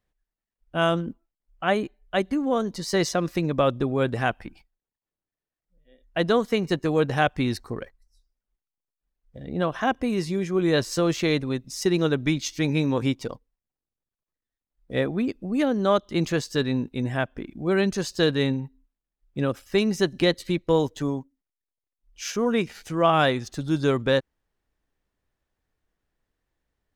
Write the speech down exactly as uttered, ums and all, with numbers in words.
Um, I I do want to say something about the word happy. I don't think that the word happy is correct. You know, happy is usually associated with sitting on the beach drinking mojito. Uh, we we are not interested in, in happy. We're interested in, you know, things that get people to truly thrive, to do their best.